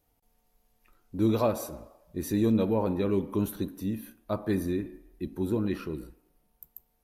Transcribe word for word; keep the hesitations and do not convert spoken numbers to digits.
De grâce, essayons d'avoir un dialogue constructif, apaisé, et posons les choses.